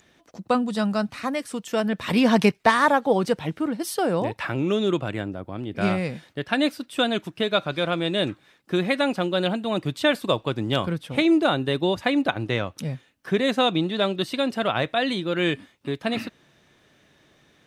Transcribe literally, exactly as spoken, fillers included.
국방부 장관 탄핵 소추안을 발의하겠다라고 어제 발표를 했어요. 네, 당론으로 발의한다고 합니다. 예. 네, 탄핵 소추안을 국회가 가결하면은 그 해당 장관을 한동안 교체할 수가 없거든요. 그렇죠. 해임도 안 되고 사임도 안 돼요. 예. 그래서 민주당도 시간차로 아예 빨리 이거를 그 탄핵 소